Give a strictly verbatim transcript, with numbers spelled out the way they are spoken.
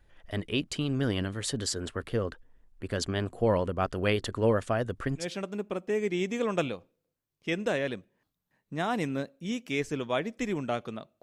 and eighteen million of her citizens were killed because men quarreled about the way to glorify the prince. ഗവേഷണത്തിന് പ്രത്യേക രീതികളുണ്ടല്ലോ. എന്തായാലും ഞാൻ ഇന്ന് ഈ കേസിൽ വഴിത്തിരിവുണ്ടാക്കുന്ന